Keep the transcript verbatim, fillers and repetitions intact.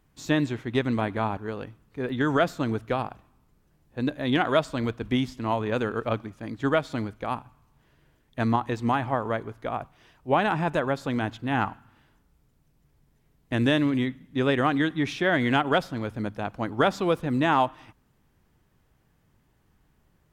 sins are forgiven by God, really. You're wrestling with God. And you're not wrestling with the beast and all the other ugly things. You're wrestling with God. And my, is my heart right with God? Why not have that wrestling match now? And then when you, you later on, you're, you're sharing, you're not wrestling with him at that point. Wrestle with him now.